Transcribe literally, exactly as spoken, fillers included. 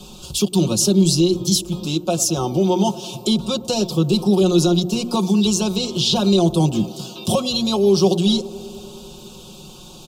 Surtout, on va s'amuser, discuter, passer un bon moment et peut-être découvrir nos invités comme vous ne les avez jamais entendus. Premier numéro aujourd'hui.